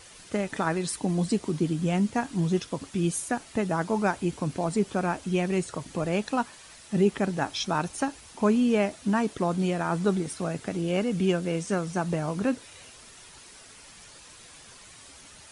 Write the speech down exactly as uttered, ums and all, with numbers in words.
te klavirsku muziku dirigenta, muzičkog pisca, pedagoga i kompozitora jevrejskog porekla Richarda Schwarza, koji je najplodnije razdoblje svoje karijere bio vezao za Beograd